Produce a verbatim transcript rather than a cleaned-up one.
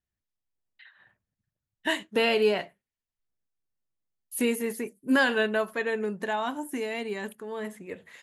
Debería, sí, sí, sí. No, no, no, pero en un trabajo sí deberías como decir.